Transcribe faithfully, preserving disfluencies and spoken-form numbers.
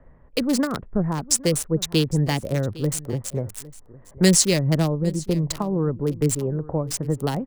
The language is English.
It was not, perhaps, this which gave him that air of listlessness. Monsieur had already been tolerably busy in the course of his life,